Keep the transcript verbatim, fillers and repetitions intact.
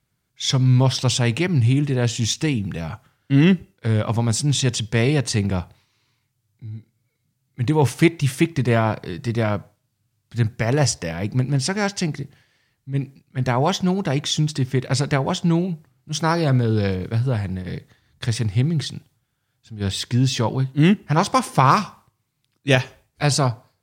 som mosler sig igennem hele det der system der. Mm. Øh, og hvor man sådan ser tilbage og tænker, men det var jo fedt, de fik det der, det der den ballast der, ikke? Men, men så kan jeg også tænke, men, men der er jo også nogen, der ikke synes, det er fedt. Altså, der er jo også nogen, nu snakker jeg med, hvad hedder han, Christian Hemmingsen, som jo er skide sjov, ikke? Mm. Han er også bare far. Ja. Altså,